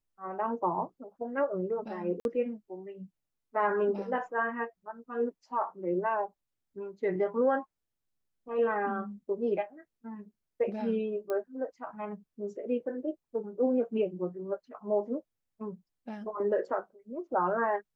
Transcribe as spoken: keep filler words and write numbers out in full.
ờ, đang có, nó không đáp ứng được cái Vâng. ưu tiên của mình. Và mình cũng Vâng. đặt ra hai cái băn khoăn lựa chọn đấy là mình chuyển việc luôn hay là Ừm. cứ nghỉ đã. Ừm. Vậy Vâng. thì với cái lựa chọn này mình sẽ đi phân tích từng ưu nhược điểm của từng lựa chọn một nhé. Ừm. Vâng. Còn lựa chọn thứ nhất đó là